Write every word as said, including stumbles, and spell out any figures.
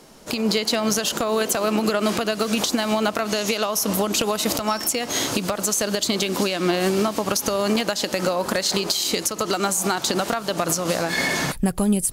Dzieciom ze szkoły, całemu gronu pedagogicznemu, naprawdę wiele osób włączyło się w tą akcję i bardzo serdecznie dziękujemy. No po prostu nie da się tego określić, co to dla nas znaczy, naprawdę bardzo wiele. Na koniec